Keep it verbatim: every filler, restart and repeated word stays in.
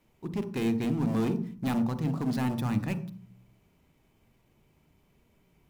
thiết kế ghế ngồi mới nhằm có thêm không gian cho hành khách.